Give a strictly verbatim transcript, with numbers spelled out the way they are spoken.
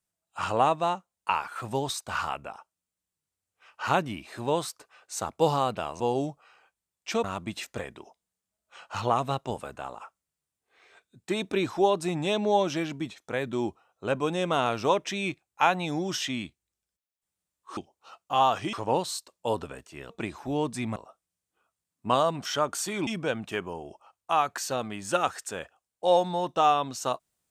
Hlava a chvost hada. Hadí chvost sa pohádal s vou, čo má byť vpredu. Hlava povedala: Ty pri chôdzi nemôžeš byť vpredu, lebo nemáš oči ani uši. A chvost odvetil: Pri chôdzi mal. Mám však silu, hýbem tebou. Ak sa mi zachce, omotám sa